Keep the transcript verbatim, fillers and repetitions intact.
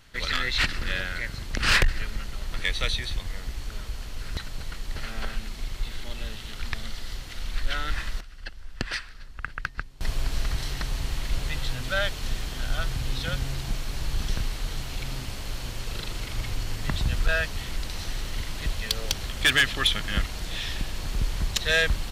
Regeneration for yeah. cats. Okay, so that's useful. Yeah. Yeah. And you follow the commands down. Pinch in the back. Uh, so. Pinch in the back. Good girl. Good reinforcement, yeah. So